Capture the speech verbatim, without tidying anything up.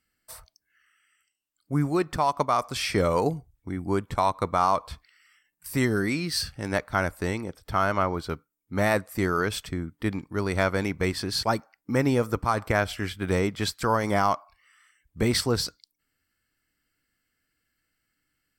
We would talk about the show. We would talk about theories and that kind of thing. At the time, I was a mad theorist who didn't really have any basis, like many of the podcasters today, just throwing out baseless